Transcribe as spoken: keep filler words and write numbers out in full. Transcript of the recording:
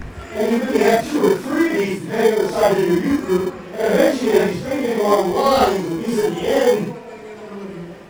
And you really have two or three of these, depending on the size of your youth group, and eventually you have these thinking along the lines, at least at the end,